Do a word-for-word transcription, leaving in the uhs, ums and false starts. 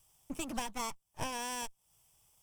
Think about that. Uh,